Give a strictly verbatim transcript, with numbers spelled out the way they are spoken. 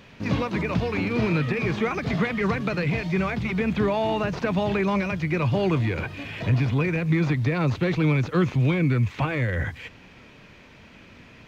I'd love to get a hold of you when the day is through. I'd like to grab you right by the head. You know, after you've been through all that stuff all day long, I'd like to get a hold of you and just lay that music down, especially when it's Earth, Wind, and Fire.